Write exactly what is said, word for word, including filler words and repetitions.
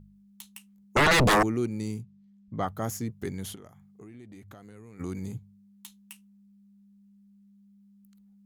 Orílẹ̀-èdè wo ló ní Bakassi Peninsula? Orílẹ̀-èdè Cameroon ló ní.